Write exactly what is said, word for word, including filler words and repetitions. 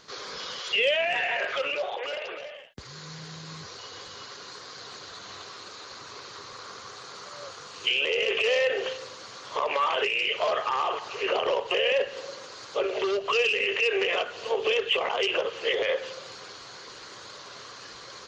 लेकिन हमारी और आपके घरों पे बंदूकें लेके निहत्तों पे चढ़ाई करते हैं।